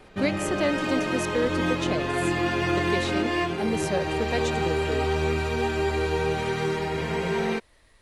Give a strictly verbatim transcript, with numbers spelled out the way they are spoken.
Griggs had entered into the spirit of the chase, the fishing, and the search for vegetable food.